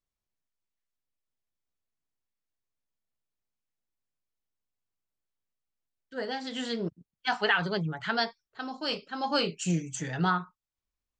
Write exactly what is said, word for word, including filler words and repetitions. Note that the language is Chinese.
对，但是就是你要回答我这个问题嘛，他们他们会他们会咀嚼吗？